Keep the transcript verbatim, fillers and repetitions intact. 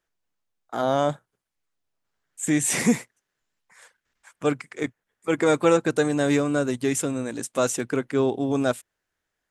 Ah, sí, sí. Porque, eh, porque me acuerdo que también había una de Jason en el espacio. Creo que hu- hubo una